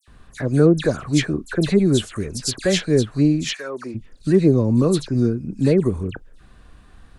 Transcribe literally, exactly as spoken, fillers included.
I have no doubt we shall continue as friends, especially as we shall be living almost in the neighborhood